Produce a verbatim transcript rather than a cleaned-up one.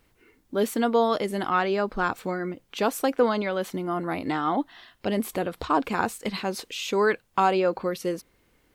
Listenable is an audio platform just like the one you're listening on right now, but instead of podcasts, it has short audio courses